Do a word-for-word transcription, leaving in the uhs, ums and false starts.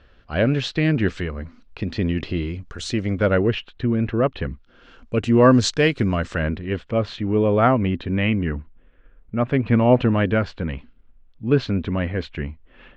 "I understand your feeling," continued he, perceiving that I wished to interrupt him, "but you are mistaken, my friend, if thus you will allow me to name you. Nothing can alter my destiny. Listen to my history.